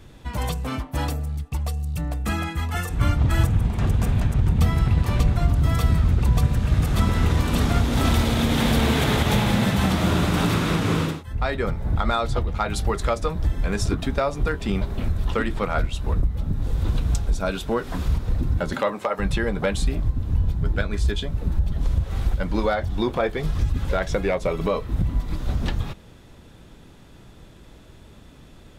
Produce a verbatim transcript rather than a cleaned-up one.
How you doing? I'm Alex Hook with Hydrosports Custom, and this is a two thousand thirteen thirty foot Hydrosport. This Hydrosport has a carbon fiber interior in the bench seat with Bentley stitching and blue, blue piping to accent the outside of the boat.